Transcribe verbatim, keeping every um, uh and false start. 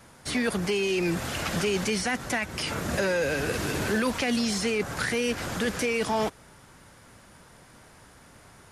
Sur des, des, des attaques euh, localisées près de Téhéran.